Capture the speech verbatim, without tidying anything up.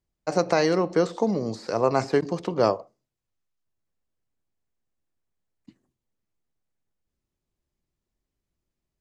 Essa tá em europeus comuns. Ela nasceu em Portugal.